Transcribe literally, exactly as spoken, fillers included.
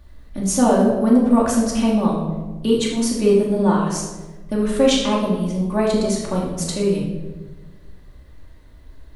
And so, when the paroxysms came on, each more severe than the last, there were fresh agonies and greater disappointments to him.